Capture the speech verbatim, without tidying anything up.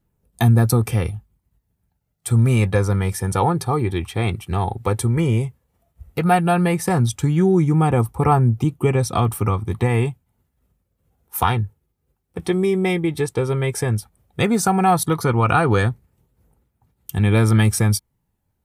And that's okay. To me, it doesn't make sense. I won't tell you to change, no. But to me, it might not make sense. To you, you might have put on the greatest outfit of the day. Fine. But to me, maybe it just doesn't make sense. Maybe someone else looks at what I wear and it doesn't make sense.